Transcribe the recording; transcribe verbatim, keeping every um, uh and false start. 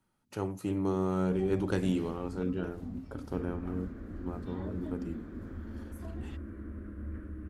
C'è un film eh, educativo, una cosa del genere, un cartone animato educativo.